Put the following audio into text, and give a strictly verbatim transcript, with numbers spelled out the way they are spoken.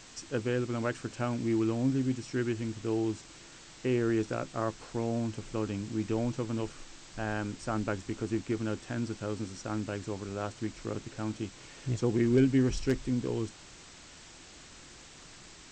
available in Wexford Town, we will only be distributing to those areas that are prone to flooding. We don't have enough um, sandbags because we've given out tens of thousands of sandbags over the last week throughout the county. Yeah. So we will be restricting those